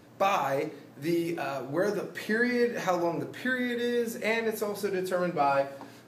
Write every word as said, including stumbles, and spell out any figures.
by the uh, where the period, how long the period is, and it's also determined by